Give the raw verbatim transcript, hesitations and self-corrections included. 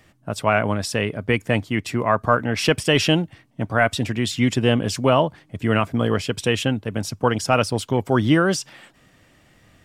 That's why I want to say a big thank you to our partner, ShipStation, and perhaps introduce you to them as well. If you are not familiar with ShipStation, they've been supporting Side Hustle School for years.